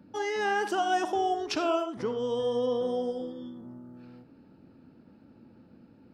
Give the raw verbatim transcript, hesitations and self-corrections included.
也在红尘中。